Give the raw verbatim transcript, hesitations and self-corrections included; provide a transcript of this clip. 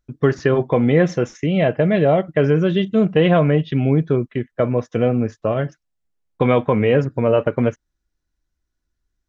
por ser o começo, assim, é até melhor, porque às vezes a gente não tem realmente muito o que ficar mostrando no Stories, como é o começo, como ela tá começando.